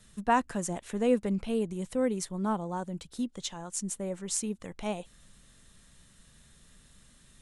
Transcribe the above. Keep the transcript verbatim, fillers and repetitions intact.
back Cosette, for they have been paid. The authorities will not allow them to keep the child since they have received their pay.